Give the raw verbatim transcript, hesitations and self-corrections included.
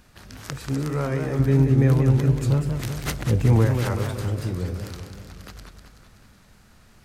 Os yw rai yn fynd i mewn yn gyntaf, ydy'n well aros tan diwedd.